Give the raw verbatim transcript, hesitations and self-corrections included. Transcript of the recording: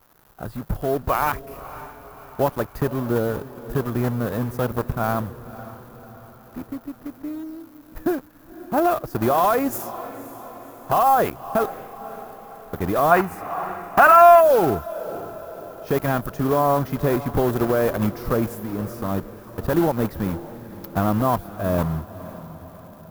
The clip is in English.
as you pull back. What, like tiddle the tiddle the, in the inside of her palm? Hello. So the eyes. Hi. Hello. Okay, the eyes. Hello. Shake a hand for too long. She takes, she pulls it away, and you trace the inside. I tell you what makes me, and I'm not, um,